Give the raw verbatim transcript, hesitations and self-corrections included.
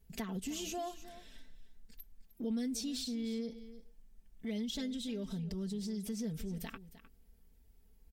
到，就是说，我们其实人生就是有很多，就是这是很复杂。